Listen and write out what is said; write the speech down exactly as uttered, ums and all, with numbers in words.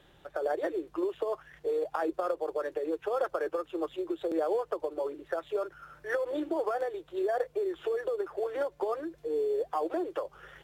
salarial, incluso eh, hay paro por cuarenta y ocho horas para el próximo cinco y seis de agosto con movilización. Lo mismo van a liquidar el sueldo de julio con eh, aumento.